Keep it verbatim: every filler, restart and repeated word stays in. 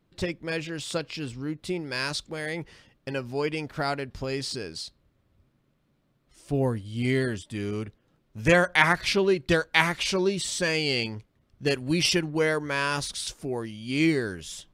take measures such as routine mask wearing and avoiding crowded places. For years, dude. They're actually, they're actually saying that we should wear masks for years.